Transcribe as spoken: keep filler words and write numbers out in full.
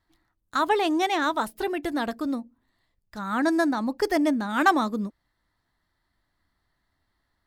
അവൾ എങ്ങനെ ആ വസ്ത്രമിട്ട് നടക്കുന്നു? കാണുന്ന നമുക്ക് തന്നെ നാണമാകുന്നു.